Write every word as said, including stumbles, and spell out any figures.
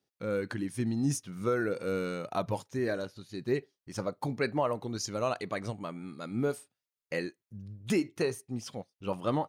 euh, que les féministes veulent euh, apporter à la société, et ça va complètement à l'encontre de ces valeurs-là. Et par exemple, ma, ma meuf, elle déteste Miss France. Genre vraiment,